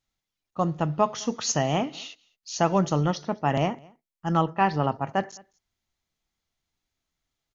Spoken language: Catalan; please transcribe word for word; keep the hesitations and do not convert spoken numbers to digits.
Com tampoc succeeix, segons el nostre parer, en el cas de l'apartat